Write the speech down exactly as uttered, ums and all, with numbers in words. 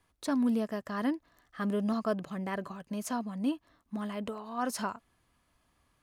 उच्च मूल्यका कारण हाम्रो नगद भण्डार घट्नेछ भन्ने मलाई डर छ।